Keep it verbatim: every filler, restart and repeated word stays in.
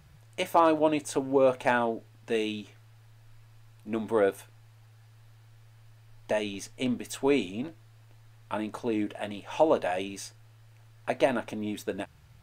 if I wanted to work out the number of days in between and include any holidays, again I can use the net